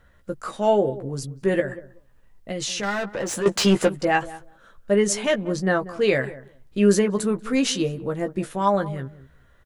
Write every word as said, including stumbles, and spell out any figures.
The cold was bitter, as sharp as the teeth of death, but his head was now clear. He was able to appreciate what had befallen him.